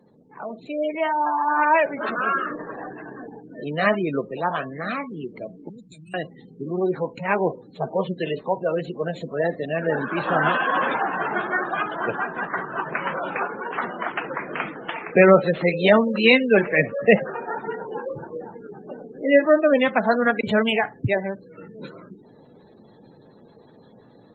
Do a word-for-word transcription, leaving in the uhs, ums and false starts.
auxiliar. Y nadie lo pelaba, nadie, cabrón. Y luego dijo, ¿qué hago? Sacó su telescopio a ver si con eso se podía detener en el piso, ¿no? Pero se seguía hundiendo el pendejo. Y de pronto venía pasando una pinche hormiga. ¿Qué haces?